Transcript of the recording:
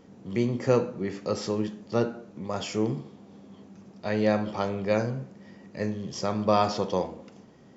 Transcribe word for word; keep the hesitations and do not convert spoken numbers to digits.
beancurd with Assorted Mushroom Ayam Panggang and Sambal Sotong